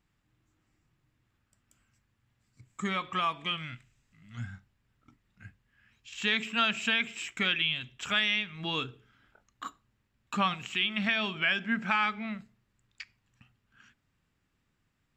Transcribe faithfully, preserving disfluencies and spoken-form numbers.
Køreklokken seks nul seks kører linje tre mod Kongens Enghave, Valbyparken.